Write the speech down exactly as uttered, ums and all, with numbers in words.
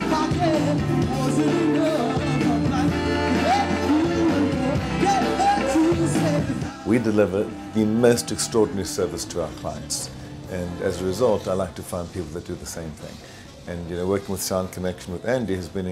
We deliver the most extraordinary service to our clients, and as a result I like to find people that do the same thing. And you know, working with Sound Connection with Andy has been